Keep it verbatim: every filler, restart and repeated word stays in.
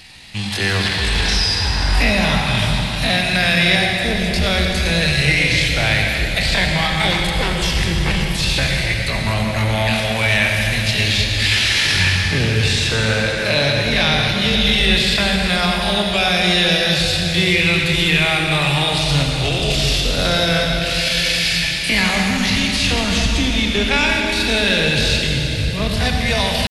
Ja, en uh, jij komt uit uh, Heeswijk. Zeg maar uit ons gebied, zeg ik dan ook nog wel mooi eventjes. Dus uh, uh, ja, jullie zijn uh, allebei uh, studerend hier aan de Hals en Bos. Uh, ja, hoe ziet zo'n studie eruit, uh, Sien? Wat heb je al